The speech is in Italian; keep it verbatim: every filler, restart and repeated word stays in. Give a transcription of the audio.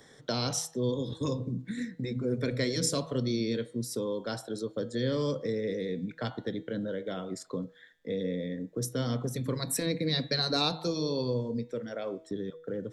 tasto di que perché io soffro di reflusso gastroesofageo e mi capita di prendere Gaviscon. E questa, questa informazione che mi hai appena dato mi tornerà utile, io credo.